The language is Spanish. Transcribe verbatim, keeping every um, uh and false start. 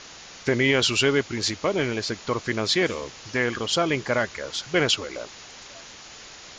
Tenía su sede principal en el sector financiero de El Rosal en Caracas, Venezuela.